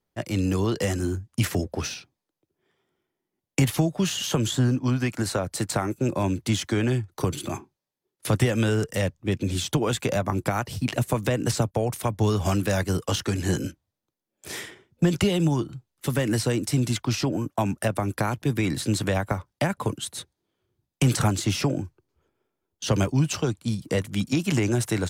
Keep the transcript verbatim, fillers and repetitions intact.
end noget andet i fokus. Et fokus, som siden udviklede sig til tanken om de skønne kunstnere. For dermed at ved den historiske avantgarde helt at forvandle sig bort fra både håndværket og skønheden. Men derimod forvandle sig ind til en diskussion om avantgarde-bevægelsens værker er kunst. En transition, som er udtrykt i, at vi ikke længere stiller